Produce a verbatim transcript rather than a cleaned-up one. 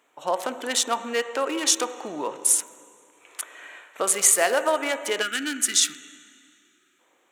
hoffentlich noch nicht da ist, doch kurz. Für sich selber wird jeder sich